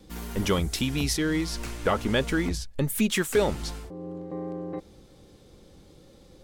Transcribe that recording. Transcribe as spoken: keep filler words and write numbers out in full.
enjoying T V series, documentaries, and feature films.